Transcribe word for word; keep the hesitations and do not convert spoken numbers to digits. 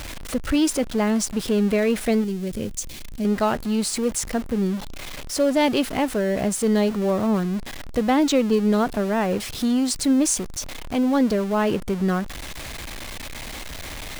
The priest at last became very friendly with it, and got used to its company, so that if ever, as the night wore on, the badger did not arrive, he used to miss it, and wonder why it did not